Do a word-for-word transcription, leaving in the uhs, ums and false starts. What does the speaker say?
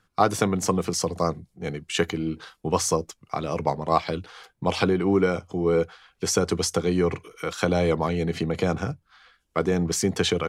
عادة بنصنف السرطان يعني بشكل مبسط على أربع مراحل. المرحلة الأولى هو لساته بس تغير خلايا معينة في مكانها، بعدين بس ينتشر